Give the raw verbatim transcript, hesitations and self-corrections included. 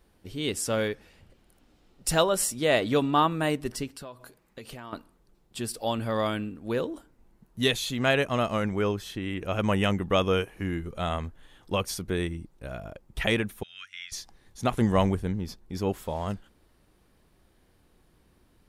here. So tell us, yeah, your mum made the TikTok account just on her own will? Yes, she made it on her own will. She, I have my younger brother who um, likes to be uh, catered for. He's, there's nothing wrong with him. He's he's all fine.